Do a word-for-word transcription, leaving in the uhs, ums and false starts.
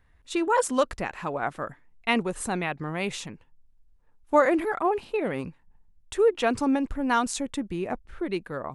She was looked at, however, and with some admiration, for in her own hearing two gentlemen pronounced her to be a pretty girl.